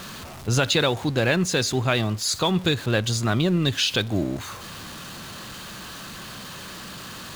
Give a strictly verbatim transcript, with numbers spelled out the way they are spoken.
Zacierał chude ręce, słuchając skąpych, lecz znamiennych szczegółów.